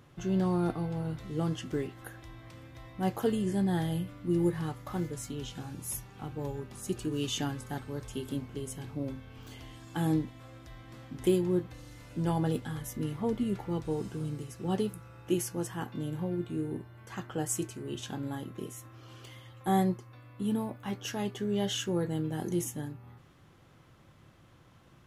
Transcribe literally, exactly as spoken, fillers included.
During our, our lunch break, my colleagues and I, we would have conversations about situations that were taking place at home, and they would normally ask me, how do you go about doing this? What if this was happening? How would you tackle a situation like this? And you know, I try to reassure them that, listen,